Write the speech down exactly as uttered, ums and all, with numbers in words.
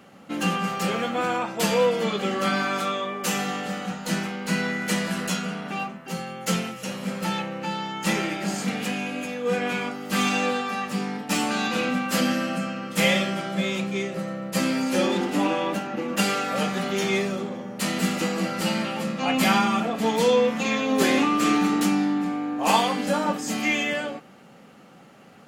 turning my whole world around. Do you see what I feel? Can we make it so it's part of the deal? I gotta hold you in arms of steel.